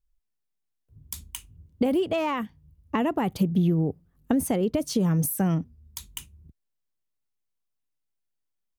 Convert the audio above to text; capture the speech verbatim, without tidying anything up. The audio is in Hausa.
Ɗari ɗaya a raba ta biyu, amsar ita ce hamsin.